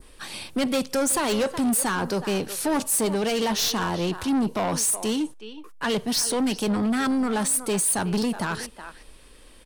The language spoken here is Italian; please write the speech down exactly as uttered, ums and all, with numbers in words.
mi ha detto, sai, io ho pensato che forse dovrei lasciare i primi posti alle persone che non hanno la stessa abilità